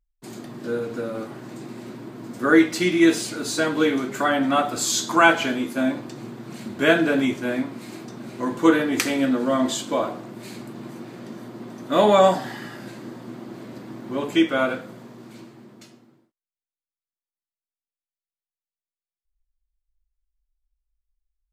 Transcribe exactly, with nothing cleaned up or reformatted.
The, the very tedious assembly with trying not to scratch anything, bend anything, or put anything in the wrong spot. Oh well, we'll keep at it.